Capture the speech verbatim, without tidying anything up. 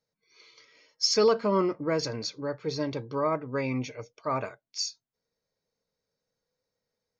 Silicone resins represent a broad range of products.